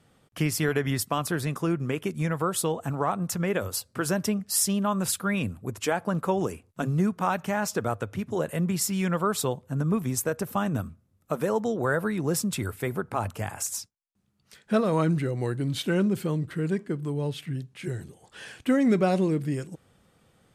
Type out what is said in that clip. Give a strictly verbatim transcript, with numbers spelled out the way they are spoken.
K C R W sponsors include Make It Universal and Rotten Tomatoes, presenting Scene on the Screen with Jacqueline Coley, a new podcast about the people at N B C Universal and the movies that define them. Available wherever you listen to your favorite podcasts. Hello, I'm Joe Morgenstern, the film critic of the Wall Street Journal. During the Battle of the Atlantic,